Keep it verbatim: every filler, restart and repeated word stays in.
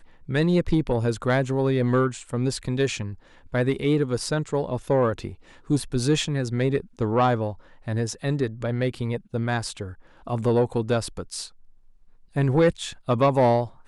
Many a people has gradually emerged from this condition by the aid of a central authority, whose position has made it the rival and has ended by making it the master of the local despots, and which, above all,